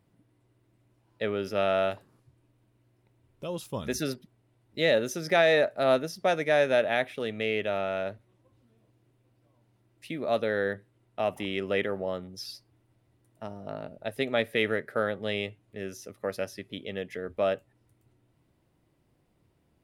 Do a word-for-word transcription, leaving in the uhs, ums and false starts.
It was uh that was fun. This is yeah, this is guy uh this is by the guy that actually made uh a few other of the later ones. Uh I think my favorite currently is of course S C P Integer, but